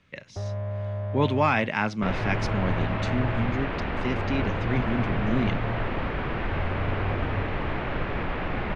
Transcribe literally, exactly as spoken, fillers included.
Yes. Worldwide, asthma affects more than two hundred fifty to three hundred million.